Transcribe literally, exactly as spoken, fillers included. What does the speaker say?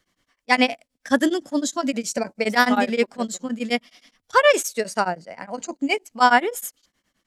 Yani kadının konuşma dili işte bak beden Sahip dili, o kadın. konuşma dili para istiyor sadece. Yani o çok net, bariz.